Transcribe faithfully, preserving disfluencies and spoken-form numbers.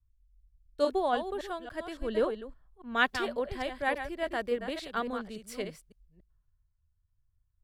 তবু অল্প সংখ্যাতে হলেও মাঠে ওঠায় প্রার্থীরা তাদের বেশ আমল দিচ্ছে।